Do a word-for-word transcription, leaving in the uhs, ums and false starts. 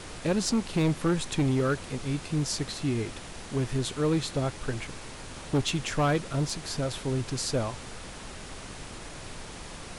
Edison came first to New York in eighteen sixty-eight with his early stock printer, which he tried unsuccessfully to sell.